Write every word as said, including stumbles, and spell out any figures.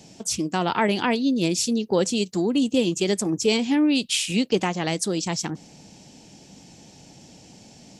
请到了二零二一年悉尼国际独立电影节的总监 Henry 徐给大家来做一下详细。